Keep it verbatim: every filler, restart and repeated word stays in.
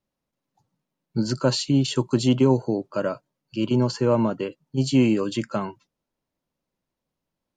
難しい食事療法から下痢の世話までにじゅうよじかん